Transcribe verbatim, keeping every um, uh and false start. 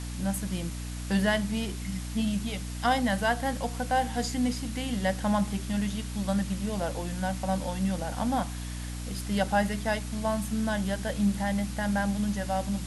nasıl diyeyim, özel bir bilgi. Aynen, zaten o kadar haşır neşir değiller. Tamam, teknolojiyi kullanabiliyorlar, oyunlar falan oynuyorlar ama işte yapay zekayı kullansınlar ya da internetten ben bunun cevabını